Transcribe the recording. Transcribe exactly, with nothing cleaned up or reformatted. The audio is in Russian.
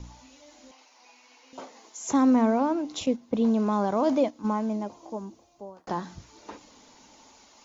Саморончик принимал роды мамина компота.